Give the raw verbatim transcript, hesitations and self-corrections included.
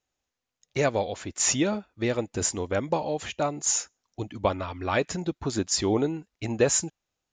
Er war Offizier während des Novemberaufstands und übernahm leitende Positionen in dessen